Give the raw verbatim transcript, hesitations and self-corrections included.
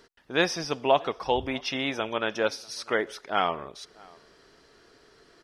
This is a block of Colby cheese. I'm going to just scrape, I don't know,